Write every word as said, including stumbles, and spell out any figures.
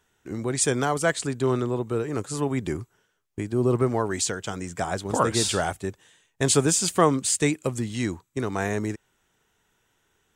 And what he said, and I was actually doing a little bit, of, you know, because this is what we do. We do a little bit more research on these guys once they get drafted. And so this is from State of the U, you know, Miami.